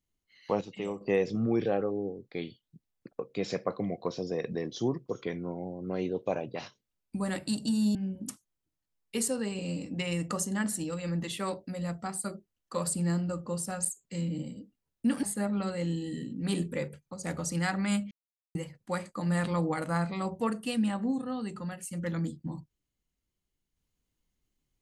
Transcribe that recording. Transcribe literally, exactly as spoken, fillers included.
Por eso te digo que es muy raro que, que sepa como cosas de- del sur, porque no, no he ido para allá. Bueno, y, y, mm, eso de, de cocinar, sí, obviamente yo me la paso cocinando cosas, eh, no hacerlo del meal prep, o sea, cocinarme y después comerlo, guardarlo, porque me aburro de comer siempre lo mismo.